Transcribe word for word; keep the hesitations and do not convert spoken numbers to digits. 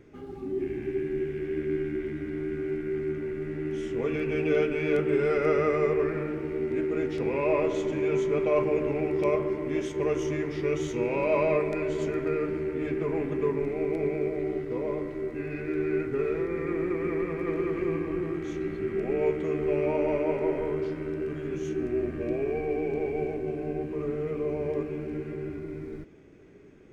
Соединение веры и причастие Святого Духа, и спросивши сами себе и друг друга, и весь живот наш Христу Богу предадим.